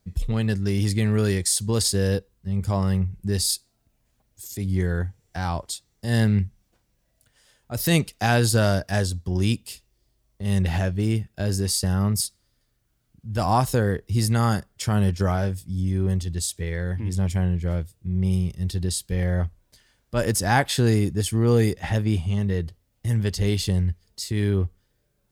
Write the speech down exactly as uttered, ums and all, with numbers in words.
pointedly, he's getting really explicit in calling this figure out. And I think as uh, as bleak and heavy as this sounds, the author, he's not trying to drive you into despair. Mm. He's not trying to drive me into despair. But it's actually this really heavy-handed invitation to